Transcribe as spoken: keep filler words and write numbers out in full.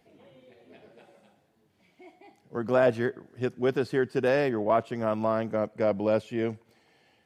We're glad you're with us here today. You're watching online. God, God bless you.